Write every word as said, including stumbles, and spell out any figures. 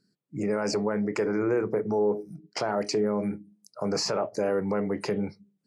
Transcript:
you know, as and when we get a little bit more clarity on, on the setup there and when we can